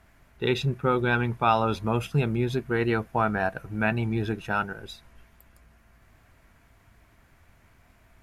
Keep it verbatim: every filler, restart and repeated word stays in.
Station programming follows mostly a music radio format of many music genres.